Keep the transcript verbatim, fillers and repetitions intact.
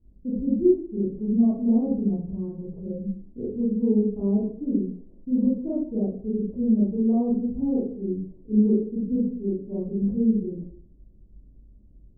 If the district was not large enough to have a king, it was ruled by a chief, who was subject to the king of the larger territory in which the district was included.